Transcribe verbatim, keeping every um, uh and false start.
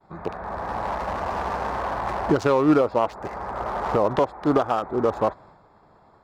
Ja se on ylös asti. Se on tosta ylhäältä ylös asti.